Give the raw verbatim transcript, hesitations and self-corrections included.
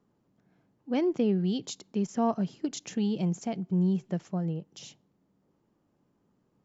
When they reached, they saw a huge tree and sat beneath the foliage.